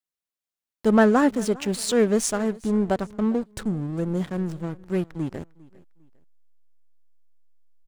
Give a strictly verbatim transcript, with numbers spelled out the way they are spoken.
Though my life is at your service, I have been but a humble tool in the hands of our great leader.